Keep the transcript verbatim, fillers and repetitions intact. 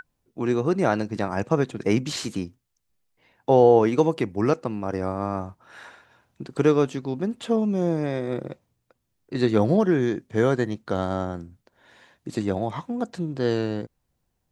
우리가 흔히 아는 그냥 알파벳 좀 에이, 비, 씨, 디. 어, 이거밖에 몰랐단 말이야. 근데 그래가지고 맨 처음에 이제 영어를 배워야 되니까 이제 영어 학원 같은데